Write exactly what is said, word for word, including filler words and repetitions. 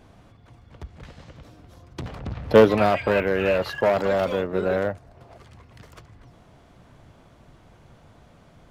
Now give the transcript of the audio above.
There's an operator, yeah, squatted out over there.